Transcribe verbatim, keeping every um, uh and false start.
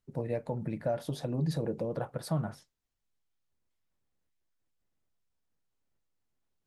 podría complicar su salud y sobre todo otras personas.